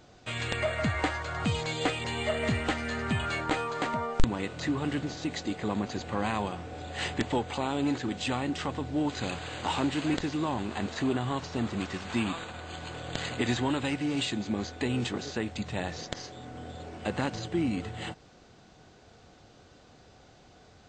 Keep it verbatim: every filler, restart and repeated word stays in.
At two hundred sixty kilometers per hour, before plowing into a giant trough of water one hundred meters long and two and a half centimeters deep. It is one of aviation's most dangerous safety tests. At that speed,